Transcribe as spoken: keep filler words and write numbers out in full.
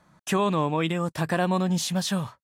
今日の思い出を宝物にしましょう。